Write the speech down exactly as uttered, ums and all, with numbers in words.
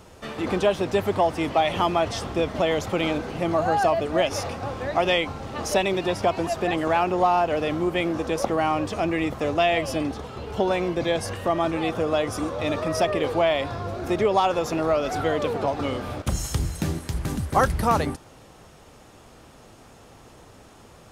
You can judge the difficulty by how much the player is putting him or herself at risk. Are they sending the disc up and spinning around a lot? Are they moving the disc around underneath their legs and pulling the disc from underneath their legs in a consecutive way? If they do a lot of those in a row, that's a very difficult move. Art Coddington.